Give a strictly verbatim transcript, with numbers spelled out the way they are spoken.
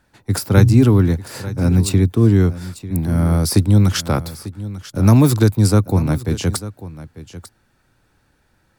экстрадировали на территорию Соединенных Штатов. На мой взгляд, незаконно, опять же.